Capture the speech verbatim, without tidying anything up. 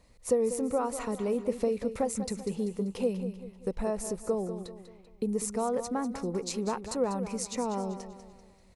Sir Isumbras had laid the fatal present of the heathen king, the purse of gold, in the scarlet mantle which he wrapped around his child.